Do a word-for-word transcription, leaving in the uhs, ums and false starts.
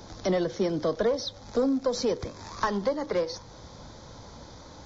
en el ciento tres punto siete. Antena tres.